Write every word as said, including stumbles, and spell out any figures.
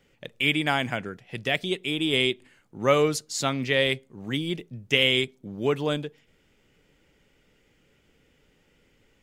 at eighty-nine hundred, Hideki at eighty-eight, Rose, Sungjae, Reed, Day, Woodland,